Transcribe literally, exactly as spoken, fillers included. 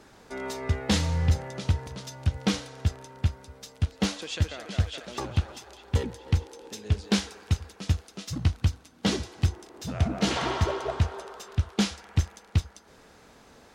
Deixa eu checar, deixa eu checar. Beleza.